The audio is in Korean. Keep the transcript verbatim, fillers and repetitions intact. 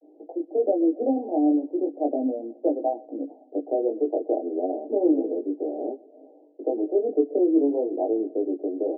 구체적인 실행 방안이 부족하다는 지적이 나왔습니다. 대책은 뜻밖에 아니라 네. 어디서 일단 뭐 세부 대책 이런 건 마련이 돼야 될 텐데